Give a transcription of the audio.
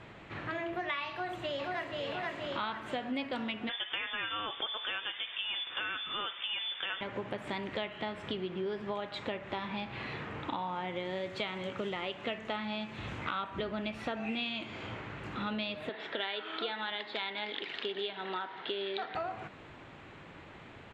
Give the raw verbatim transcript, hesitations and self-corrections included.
आप सबने कमेंट में को पसंद करता है, उसकी वीडियोस वॉच करता है और चैनल को लाइक करता है। आप लोगों ने सब ने हमें सब्सक्राइब किया हमारा चैनल, इसके लिए हम आपके